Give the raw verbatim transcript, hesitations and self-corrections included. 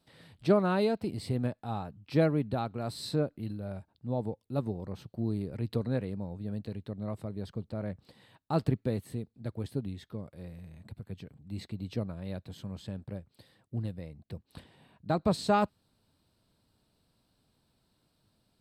John Hiatt insieme a Jerry Douglas, il nuovo lavoro su cui ritorneremo. Ovviamente ritornerò a farvi ascoltare altri pezzi da questo disco, eh, anche perché gi- dischi di John Hiatt sono sempre un evento. Dal passato